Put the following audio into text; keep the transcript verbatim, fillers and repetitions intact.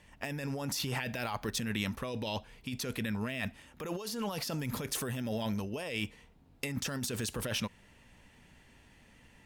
And then once he had that opportunity in pro ball, he took it and ran. But it wasn't like something clicked for him along the way in terms of his professional.